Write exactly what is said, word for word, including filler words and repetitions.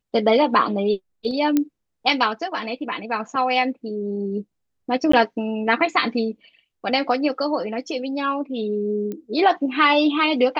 Đợt đấy là bạn ấy, um, em vào trước bạn ấy thì bạn ấy vào sau em thì nói chung là ừ, làm khách sạn thì bọn em có nhiều cơ hội nói chuyện với nhau thì ý là hai hai đứa